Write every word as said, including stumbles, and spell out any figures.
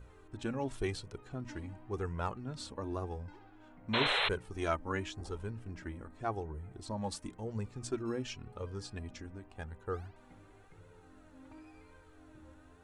The general face of the country, whether mountainous or level, most fit for the operations of infantry or cavalry, is almost the only consideration of this nature that can occur.